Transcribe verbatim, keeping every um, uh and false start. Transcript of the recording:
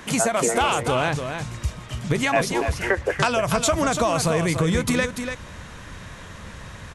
Chi sarà Chi stato, eh? stato eh? Vediamo. Eh, allora, facciamo una cosa, Enrico. Io ti leggo.